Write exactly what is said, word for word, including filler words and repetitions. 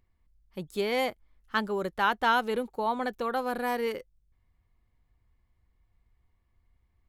ஐயே, அங்க ஒரு தாத்தா வெறும் கோமணத்தோட வர்றாரு.